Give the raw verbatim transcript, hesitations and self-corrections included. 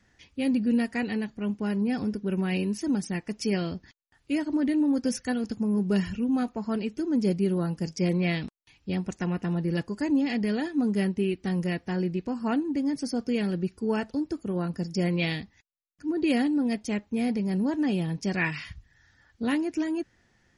yang digunakan anak perempuannya untuk bermain semasa kecil. Ia kemudian memutuskan untuk mengubah rumah pohon itu menjadi ruang kerjanya. Yang pertama-tama dilakukannya adalah mengganti tangga tali di pohon dengan sesuatu yang lebih kuat untuk ruang kerjanya. Kemudian mengecatnya dengan warna yang cerah. Langit-langit